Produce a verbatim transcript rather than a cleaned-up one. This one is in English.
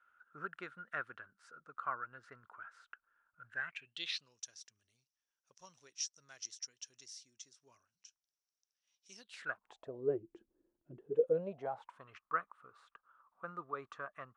who had given evidence at the coroner's inquest, and that additional testimony upon which the magistrate had issued his warrant. He had slept till late, and had only just finished breakfast when the waiter entered